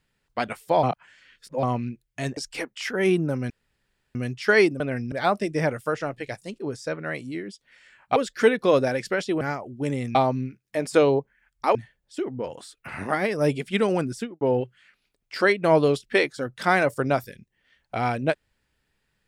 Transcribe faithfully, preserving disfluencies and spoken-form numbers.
by default. So, um, and just kept trading them and, and trading them. And I don't think they had a first round pick. I think it was seven or eight years. I was critical of that, especially when not winning. Um, and so I Super Bowls, right? Like if you don't win the Super Bowl, trading all those picks are kind of for nothing. Uh, not,